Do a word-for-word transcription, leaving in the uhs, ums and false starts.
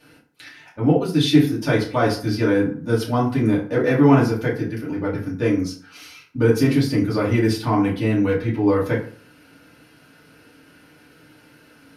And what was the shift that takes place? Because, you know, that's one thing that everyone is affected differently by different things. But it's interesting because I hear this time and again where people are affected